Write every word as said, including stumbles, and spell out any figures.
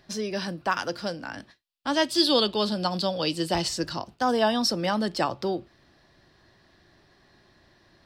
是一个很大的困难。那在制作的过程当中，我一直在思考到底要用什么样的角度